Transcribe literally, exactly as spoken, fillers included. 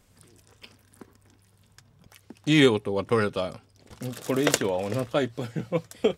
いい音が取れた。これ以上はお腹いっぱいよ。